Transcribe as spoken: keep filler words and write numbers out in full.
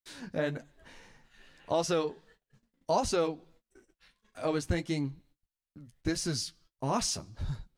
And also, also, I was thinking, this is awesome.